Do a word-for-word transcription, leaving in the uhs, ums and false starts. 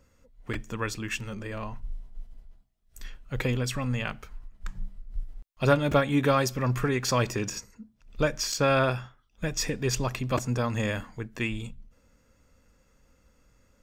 with the resolution that they are. Okay, let's run the app. I don't know about you guys, but I'm pretty excited. Let's uh, let's hit this lucky button down here with the